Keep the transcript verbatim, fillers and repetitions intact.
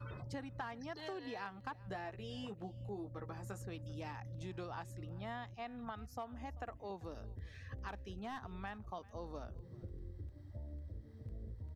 Ceritanya tuh diangkat dari buku berbahasa Swedia. Judul aslinya En man som heter Ove, artinya A Man Called Ove.